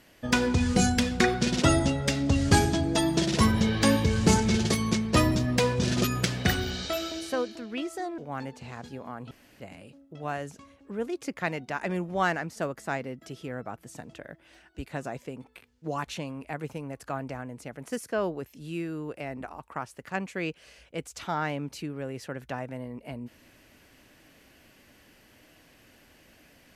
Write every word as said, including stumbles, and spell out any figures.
So the reason I wanted to have you on today was really to kind of, di- I mean, one, I'm so excited to hear about the center because I think watching everything that's gone down in San Francisco with you and across the country, it's time to really sort of dive in and, and